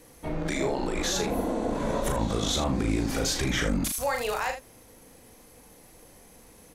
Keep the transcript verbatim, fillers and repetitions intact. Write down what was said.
The only safe from the zombie infestation. Warn you, I've